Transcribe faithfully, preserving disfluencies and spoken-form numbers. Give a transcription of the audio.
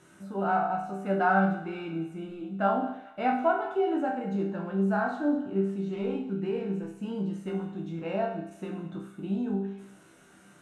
a, a sociedade deles. E, então, é a forma que eles acreditam. Eles acham que esse jeito deles, assim, de ser muito direto, de ser muito frio,